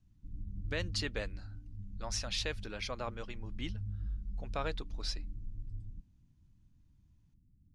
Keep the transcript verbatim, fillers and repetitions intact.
Ben Djeben, l'ancien chef de la gendarmerie mobile, comparaît au procès.